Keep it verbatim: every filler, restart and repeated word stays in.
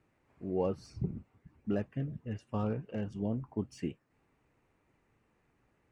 was blackened as far as one could see.